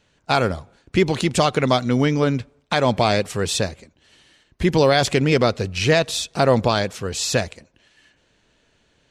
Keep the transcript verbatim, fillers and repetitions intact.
I don't know. People keep talking about New England. I don't buy it for a second. People are asking me about the Jets. I don't buy it for a second.